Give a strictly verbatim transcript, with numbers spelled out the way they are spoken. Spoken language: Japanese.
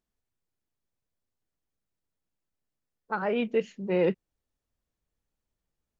あ、いいですね。